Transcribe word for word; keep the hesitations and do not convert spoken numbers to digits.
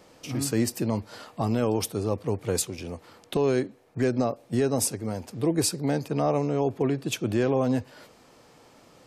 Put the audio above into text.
mm. i sa istinom, a ne ovo što je zapravo presuđeno. To je jedna, jedan segment. Drugi segment je naravno i ovo političko djelovanje